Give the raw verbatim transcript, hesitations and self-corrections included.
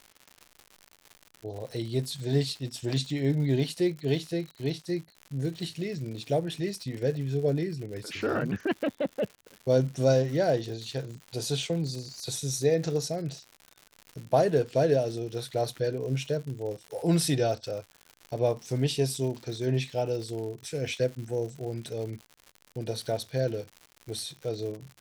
Boah, ey, jetzt will ich, jetzt will ich die irgendwie richtig, richtig, richtig, wirklich lesen. Ich glaube, ich lese die, werde die sogar lesen, um ehrlich zu sein. Schön. Weil, weil, ja, ich, ich, das ist schon, das ist sehr interessant. Beide, beide, also das Glasperle und Steppenwolf und Siddhartha. Aber für mich jetzt so persönlich gerade so äh, Steppenwolf und, ähm, und das Glasperle. Muss, also,